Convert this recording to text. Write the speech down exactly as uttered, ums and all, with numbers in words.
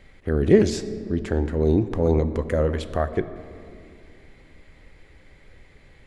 "Here it is," returned Helene, pulling a book out of his pocket.